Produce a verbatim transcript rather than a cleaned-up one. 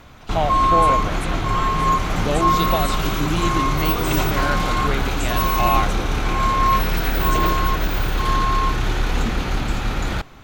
How horrible those of us who believe in making America great again are.